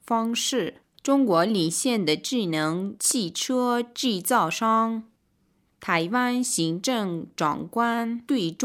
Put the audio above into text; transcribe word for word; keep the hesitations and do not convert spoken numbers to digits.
方式。中国领先的智能汽车制造商，台湾行政长官对中